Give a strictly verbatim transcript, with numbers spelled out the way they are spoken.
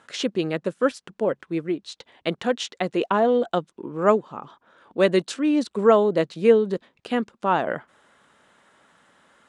shipping at the first port we reached, and touched at the Isle of Roha, where the trees grow that yield campfire.